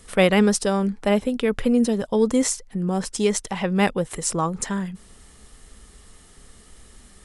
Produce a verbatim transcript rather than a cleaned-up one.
Fred, I must own that I think your opinions are the oldest and mustiest I have met with this long time.